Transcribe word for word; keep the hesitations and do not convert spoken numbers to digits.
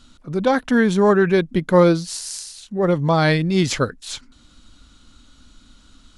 The doctor has ordered it because one of my knees hurts.